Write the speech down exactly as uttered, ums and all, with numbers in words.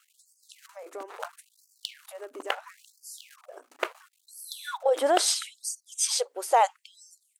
美妆博主，觉得比较的。我觉得使用其实不算多，